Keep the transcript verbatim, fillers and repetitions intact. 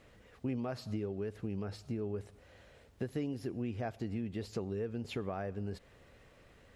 we must deal with. We must deal with the things that we have to do just to live and survive in this.